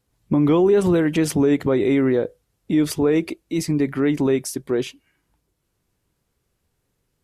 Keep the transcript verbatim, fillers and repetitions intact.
Mongolia's largest lake by area, Uvs Lake, is in the Great Lakes Depression.